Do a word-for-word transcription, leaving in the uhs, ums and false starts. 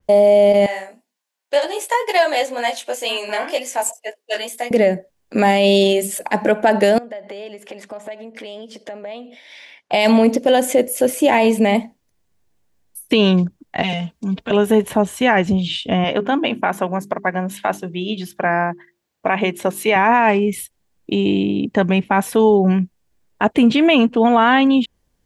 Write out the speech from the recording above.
É, pelo Instagram mesmo, né? Tipo assim, não que eles façam coisas pelo Instagram, mas a propaganda deles, que eles conseguem cliente também, é muito pelas redes sociais, né? Sim, é, muito pelas redes sociais. A gente- é, eu também faço algumas propagandas, faço vídeos para para redes sociais e também faço atendimento online